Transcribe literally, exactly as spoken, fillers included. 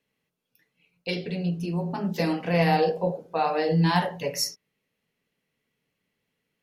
El primitivo panteón real ocupaba el nártex.